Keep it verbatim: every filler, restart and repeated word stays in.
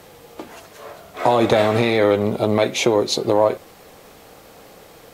eye down here and, and make sure it's at the right